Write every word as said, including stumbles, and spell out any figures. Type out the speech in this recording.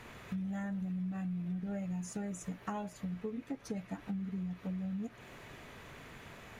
Finlandia, Alemania, Noruega, Suecia, Austria, República Checa, Hungría, Polonia